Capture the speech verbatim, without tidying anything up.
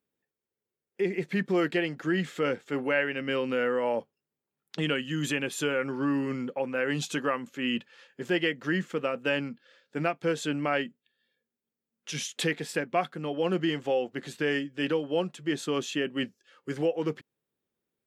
if people are getting grief for, for wearing a Mjolnir or, you know, using a certain rune on their Instagram feed, if they get grief for that, then then that person might just take a step back and not want to be involved because they, they don't want to be associated with, with what other people